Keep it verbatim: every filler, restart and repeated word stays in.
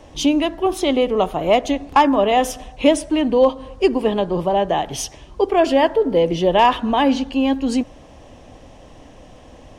Tinga, Conselheiro Lafayette, Aimorés, Resplendor e Governador Valadares. O projeto deve gerar mais de quinhentos